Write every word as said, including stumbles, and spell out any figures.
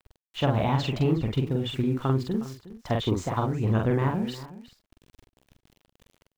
Shall I ascertain particulars for you, Constance, touching salary and other matters?